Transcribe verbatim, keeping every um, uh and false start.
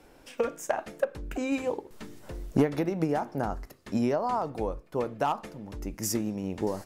Recepte pīl. Ja gribi atnākt ielāgo to datumu tik zīmīgo.